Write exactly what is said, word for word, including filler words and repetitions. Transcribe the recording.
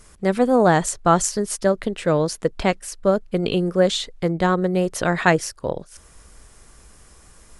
Nevertheless, Boston still controls the textbook in English and dominates our high schools.